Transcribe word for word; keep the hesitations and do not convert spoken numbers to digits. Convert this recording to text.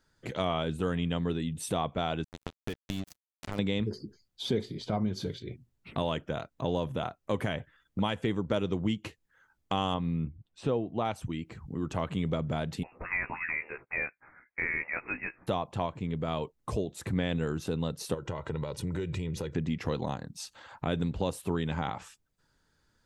Uh, is there any number that you'd stop at? Is it fifty kind of game? sixty. Stop me at sixty. I like that. I love that. Okay. My favorite bet of the week. Um, so last week we were talking about bad teams. Stop talking about Colts Commanders and let's start talking about some good teams like the Detroit Lions. I had them plus three and a half.